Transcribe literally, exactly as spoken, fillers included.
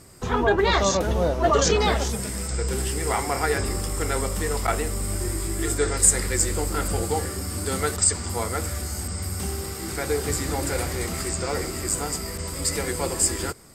ما ضربناش ما دوشيناش. ثلاثة تجميل وعمرها يعني كنا واقفين وقاعدين بليس دو خمسة وعشرين ريزيدون ان فوردون دو متر سيغ ثلاثة متر. فهذا الريزيدون تاعنا فيه كريز دار كريز ناس باسكو يافي با دوكسيجين.